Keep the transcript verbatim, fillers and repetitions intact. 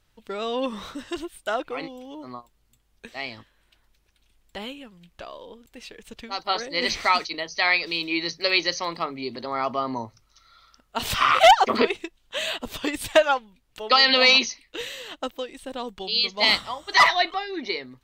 Bro, that's not cool. Damn. Damn, dog. This shirt's a two. That person, they're just crouching, they're staring at me and you. Just, Louise, there's someone coming for you, but don't worry, I'll burn them off. I thought, I, thought you, I thought you said I'll bum Got him, Louise! I thought you said I'll bum He's them dead. Off. Oh, what the hell? I boned him!